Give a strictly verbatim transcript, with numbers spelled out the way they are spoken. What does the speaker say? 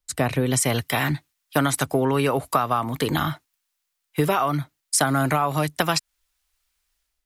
kärryillä selkään, jonosta kuului jo uhkaavaa mutinaa. Hyvä on, sanoin rauhoittavasti.